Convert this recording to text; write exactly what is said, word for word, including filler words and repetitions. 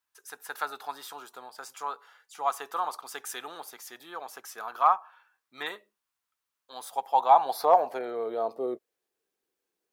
cette, cette phase de transition, justement. Ça, c'est toujours, c'est toujours assez étonnant parce qu'on sait que c'est long, on sait que c'est dur, on sait que c'est ingrat, mais on se reprogramme, on sort, on fait euh, un peu